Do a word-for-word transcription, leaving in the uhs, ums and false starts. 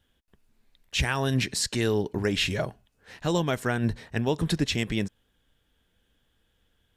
Challenge skill ratio. Hello, my friend, and welcome to the Champions.